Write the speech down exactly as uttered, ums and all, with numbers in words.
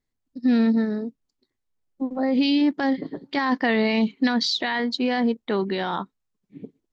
हम्म हम्म। वही पर क्या करें, नॉस्टैल्जिया हिट हो गया।